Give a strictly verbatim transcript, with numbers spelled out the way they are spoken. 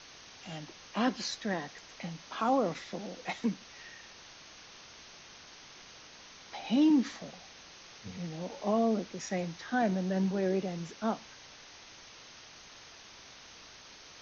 and abstract and powerful and painful, you know, all at the same time, and then where it ends up.